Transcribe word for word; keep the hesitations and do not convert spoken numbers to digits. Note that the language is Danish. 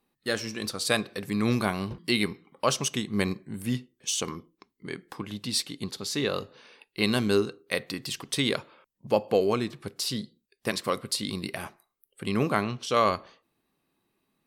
Jeg synes, det er interessant, at vi nogle gange, ikke os måske, men vi som politisk interesserede, ender med at diskutere, hvor borgerligt et parti Dansk Folkeparti egentlig er. Fordi nogle gange, så